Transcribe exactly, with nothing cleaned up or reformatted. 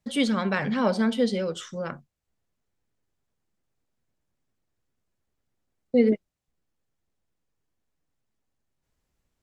剧场版，它好像确实也有出了。对对